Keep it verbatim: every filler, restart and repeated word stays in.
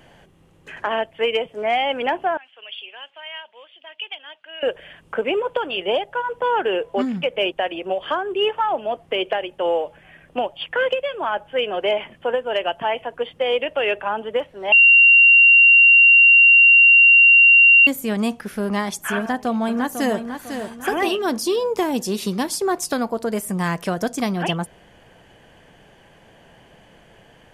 暑いですね。皆さんその日傘や帽子だけでなく首元に冷感タオルをつけていたり、うん、もうハンディファンを持っていたりと、もう日陰でも暑いのでそれぞれが対策しているという感じですね。ですよね。工夫が必要だと思います。さて、はい、今深大寺東町とのことですが、今日はどちらにお邪魔、はい